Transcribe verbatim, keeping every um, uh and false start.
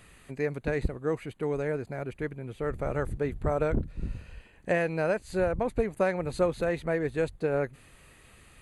The invitation of a grocery store there that's now distributing the certified Hereford beef product. And uh, that's uh, most people think of an association maybe it's just uh,